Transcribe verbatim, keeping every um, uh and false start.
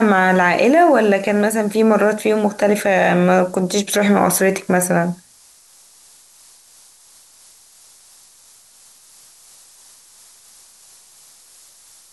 مع العائلة ولا كان مثلا في مرات فيهم مختلفة ما كنتيش بتروحي مع أسرتك مثلا؟